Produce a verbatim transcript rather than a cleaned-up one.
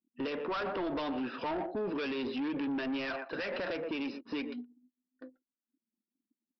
Les poils tombants du front couvrent les yeux d'une manière très caractéristique.